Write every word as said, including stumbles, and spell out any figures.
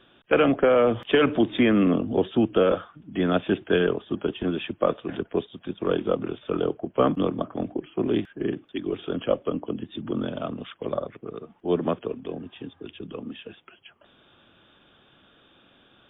Sperăm că cel puțin o sută din aceste o sută cincizeci și patru de posturi titularizabile să le ocupăm în urma concursului și, sigur, să înceapă în condiții bune anul școlar următor, două mii cincisprezece două mii șaisprezece.